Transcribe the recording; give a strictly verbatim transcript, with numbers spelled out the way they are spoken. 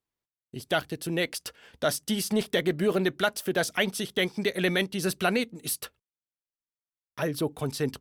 Ich dachte zunächst, dass dies nicht der gebührende Platz für das einzig denkende Element dieses Planeten ist. Also konzentriere